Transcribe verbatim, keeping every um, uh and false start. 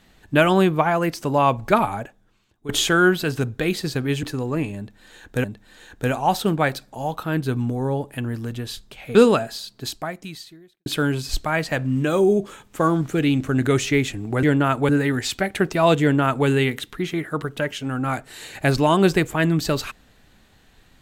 not only violates the law of God, which serves as the basis of Israel to the land, but, but it also invites all kinds of moral and religious chaos. Nevertheless, despite these serious concerns, the spies have no firm footing for negotiation, whether or not, whether they respect her theology or not, whether they appreciate her protection or not, as long as they find themselves